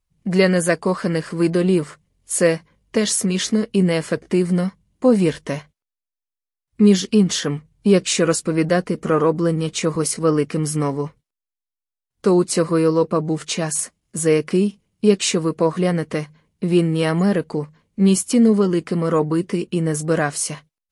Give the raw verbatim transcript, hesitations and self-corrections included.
Для незакоханих видолів це теж смішно і неефективно, повірте. Між іншим, якщо розповідати про роблення чогось великим знову, то у цього йолопа був час, за який, якщо ви поглянете, він ні Америку, ні стіну великими робити і не збирався.